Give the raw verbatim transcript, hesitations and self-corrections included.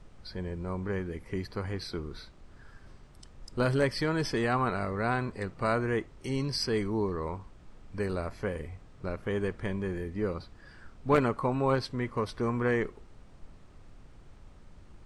En el nombre de Cristo Jesús. Las lecciones se llaman Abraham, el padre inseguro de la fe. La fe depende de Dios. Bueno, como es mi costumbre,